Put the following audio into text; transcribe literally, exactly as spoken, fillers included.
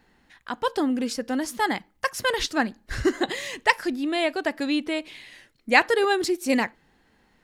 A potom, když se to nestane, tak jsme naštvaný. Tak chodíme jako takový ty, já to neumím říct jinak.